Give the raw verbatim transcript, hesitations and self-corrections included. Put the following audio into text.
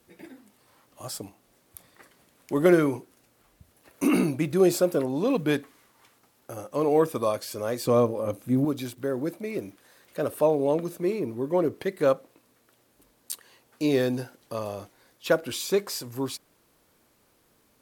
Awesome. We're going to be doing something a little bit uh, unorthodox tonight, so I'll, if you would just bear with me and kind of follow along with me, and we're going to pick up in uh, chapter six, verse